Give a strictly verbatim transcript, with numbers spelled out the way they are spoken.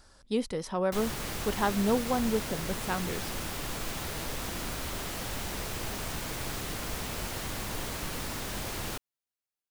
Eustace, however, would have no one with him but Saunders.